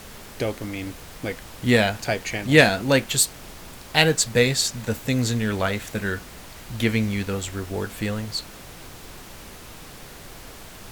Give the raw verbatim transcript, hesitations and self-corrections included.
dopamine, like, yeah. type channel. Yeah, like, just at its base, the things in your life that are giving you those reward feelings.